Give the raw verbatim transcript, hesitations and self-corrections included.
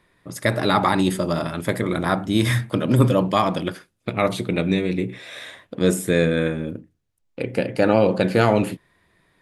بس كانت العاب عنيفه بقى، انا فاكر الالعاب دي كنا بنضرب بعض ولا ما اعرفش كنا بنعمل ايه. بس آه، ك- كان اه كان فيها عنف.